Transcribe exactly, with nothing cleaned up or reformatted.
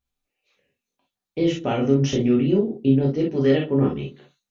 És part d'un senyoriu i no té poder econòmic.